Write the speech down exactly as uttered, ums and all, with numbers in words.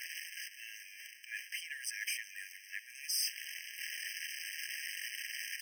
Peter's actually on the other line with us.